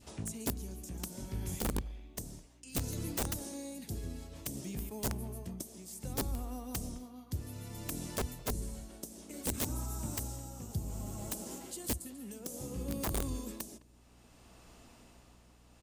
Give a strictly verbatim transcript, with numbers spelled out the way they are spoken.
Take your time, ease your mind before you start. It's hard just to know